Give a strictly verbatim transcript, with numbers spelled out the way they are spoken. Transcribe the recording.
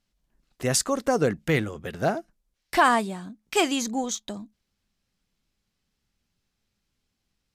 Te has cortado el pelo, ¿verdad? Calla, qué disgusto.